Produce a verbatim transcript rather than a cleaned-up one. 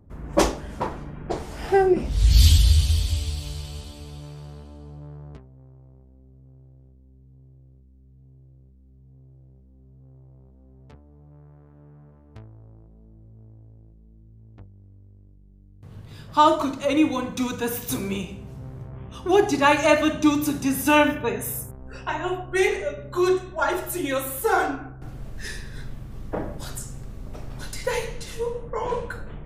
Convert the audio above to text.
Um... How could anyone do this to me? What did I ever do to deserve this? I have been a good wife to your son. What? What did I do wrong?